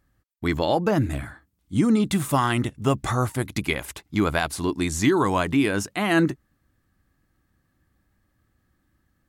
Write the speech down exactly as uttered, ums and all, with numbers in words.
We've all been there. You need to find the perfect gift. You have absolutely zero ideas and